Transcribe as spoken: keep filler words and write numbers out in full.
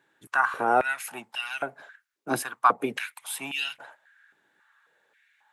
tajada, fritar, hacer papitas cocidas.